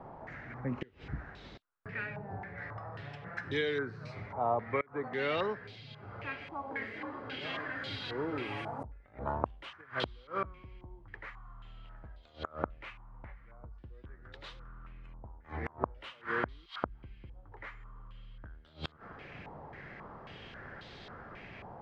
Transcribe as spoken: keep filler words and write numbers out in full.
Thank you. Here is our birthday girl. Oh. Hello. Uh,